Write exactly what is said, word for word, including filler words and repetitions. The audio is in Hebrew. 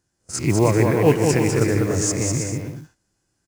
אז כי הוא הרי מאוד רוצה להתקדם בהסכם.